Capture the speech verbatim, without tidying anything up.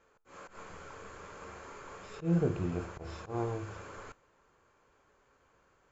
сергиев посад